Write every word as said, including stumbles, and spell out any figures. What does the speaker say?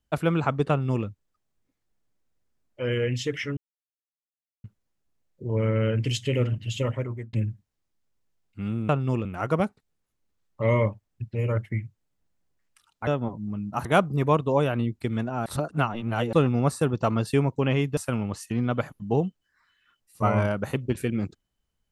الافلام اللي حبيتها لنولان. انسبشن وانترستيلر. انترستيلر حلو جدا. امم نولان عجبك؟ اه، انت ايه رايك فيه؟ عجب من عجبني برضو، اه يعني يمكن من أح- من اصلا الممثل بتاع ماسيو ماكونهي ده، احسن الممثلين اللي انا بحبهم. اه، فبحب الفيلم.